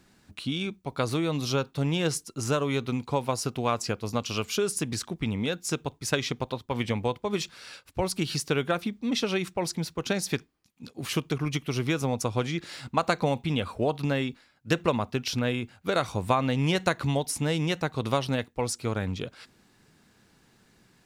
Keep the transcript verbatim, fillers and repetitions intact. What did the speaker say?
pokazując, że to nie jest zero-jedynkowa sytuacja, to znaczy, że wszyscy biskupi niemieccy podpisali się pod odpowiedzią, bo odpowiedź w polskiej historiografii, myślę, że i w polskim społeczeństwie, wśród tych ludzi, którzy wiedzą, o co chodzi, ma taką opinię chłodnej, dyplomatycznej, wyrachowanej, nie tak mocnej, nie tak odważnej jak polskie orędzie.